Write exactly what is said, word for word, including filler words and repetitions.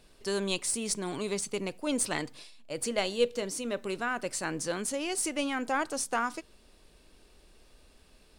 të mjekësisë në Universitetin e Queensland, e cila i jep të mësime private kësaj nxënëseje, si dhe një antar të stafit